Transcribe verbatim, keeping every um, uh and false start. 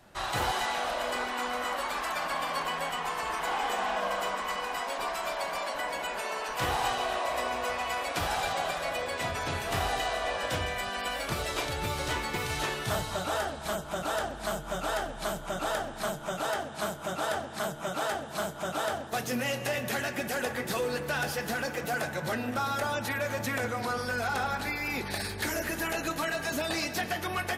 बजने ते धड़क धड़क ढोल ताश धड़क धड़क भंडारा झिड़क झिड़क मल्हारी खड़क धड़क भड़क झली चटक मटक